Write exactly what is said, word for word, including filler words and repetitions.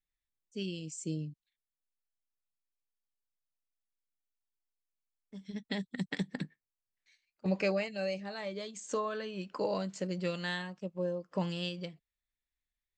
Sí, sí. Como que bueno, déjala a ella ahí sola y cónchale, yo nada que puedo con ella.